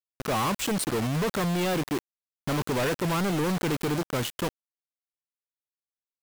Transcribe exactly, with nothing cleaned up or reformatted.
Options ரொம்ப கம்மியா இருக்கு. நமக்கு வழக்கமான லோன் கிடைக்கிறது கஷ்டம்.